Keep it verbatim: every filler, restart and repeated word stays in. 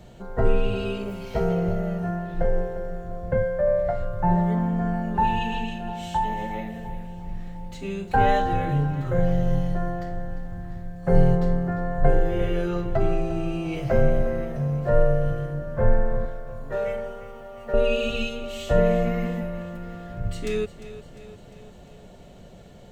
Together in bread, it will be heaven. When we share to